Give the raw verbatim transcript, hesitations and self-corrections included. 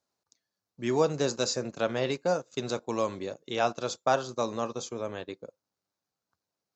Viuen des de Centreamèrica fins a Colòmbia i altres parts del nord de Sud-amèrica.